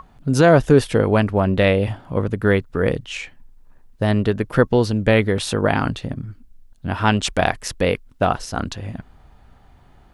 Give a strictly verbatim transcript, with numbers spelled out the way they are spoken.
Zarathustra went one day over the great bridge. Then did the cripples and beggars surround him, and a hunchback spake thus unto him.